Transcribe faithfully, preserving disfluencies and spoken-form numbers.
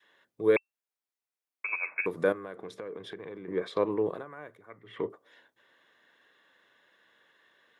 و في دمك ومستوى الأنسولين اللي بيحصل له، أنا معاك لحد الصبح.